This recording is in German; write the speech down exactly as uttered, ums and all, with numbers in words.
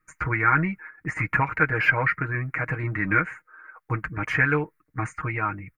Mastroianni ist die Tochter der Schauspielerin Catherine Deneuve und Marcello Mastroianni.